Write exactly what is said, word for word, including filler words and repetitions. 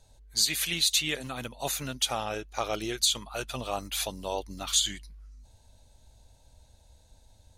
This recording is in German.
Sie fließt hier in einem offenen Tal parallel zum Alpenrand von Norden nach Süden.